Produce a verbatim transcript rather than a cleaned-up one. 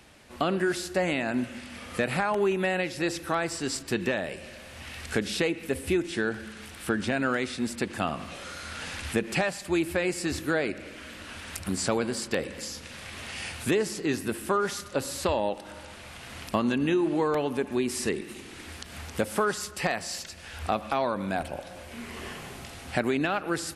understand that how we manage this crisis today could shape the future for generations to come. The test we face is great, and so are the stakes. This is the first assault on the new world that we see, the first test of our mettle. Had we not responded